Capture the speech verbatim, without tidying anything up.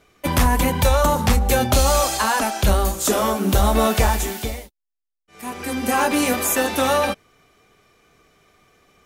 또 느껴도 알았던 좀 넘어가줄게 가끔 답이 없어도